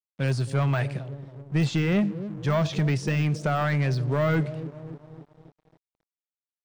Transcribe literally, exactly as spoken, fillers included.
but as a filmmaker. This year, Josh can be seen starring as rogue